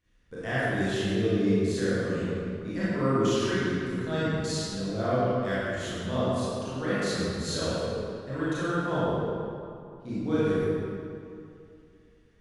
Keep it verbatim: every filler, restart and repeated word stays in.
But after this humiliating ceremony, the emperor was treated with kindness and allowed, after some months, to ransom himself and return home. He would have